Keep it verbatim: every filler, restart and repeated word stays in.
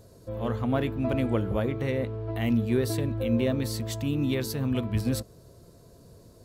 और हमारी company world wide है एंड यूएसए इंडिया में सिक्सटीन ईयर से हम लोग बिजनेस